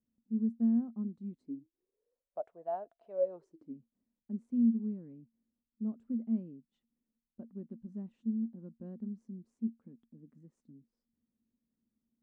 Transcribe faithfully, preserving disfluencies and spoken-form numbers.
He was there on duty, but without curiosity, and seemed weary, not with age, but with the possession of a burdensome secret of existence.